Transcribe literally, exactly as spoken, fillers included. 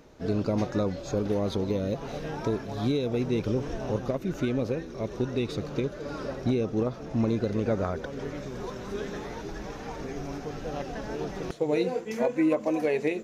जिनका मतलब स्वर्गवास हो गया है। तो ये है भाई, देख लो, और काफ़ी फेमस है, आप खुद देख सकते हो। ये है पूरा मणिकर्णिका घाट। तो भाई अभी अपन गए थे